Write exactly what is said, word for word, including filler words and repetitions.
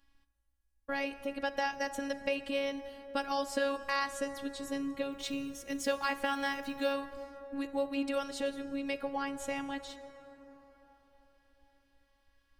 Right, think about that, that's in the bacon, but also acids, which is in goat cheese. And so I found that if you go, we, what we do on the shows, we make a wine sandwich.